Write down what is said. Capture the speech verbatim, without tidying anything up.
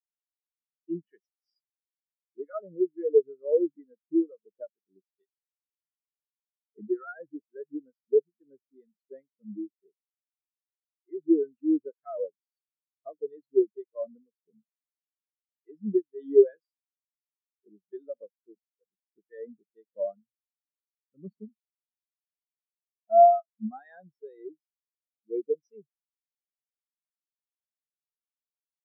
interests. Regarding Israel, it has always been a tool of the capitalist state. It derives its legitimacy and strength from these states. Israel and Jews are cowards. How can Israel take on the Muslims? Isn't it the U S with its build-up of troops that is preparing to take on the Muslims? Uh, my answer is, wait and see.